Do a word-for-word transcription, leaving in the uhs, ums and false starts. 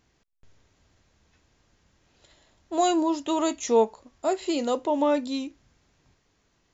мой муж дурачок афина помоги